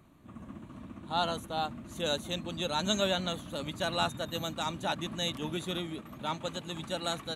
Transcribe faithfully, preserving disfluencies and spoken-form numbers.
हा रस्ता शे शेणपुंजी रांजणगाव यांना विचारला असता ते म्हणतात आमच्या आधीत नाही, जोगेश्वरी ग्रामपंचायतला विचारला असता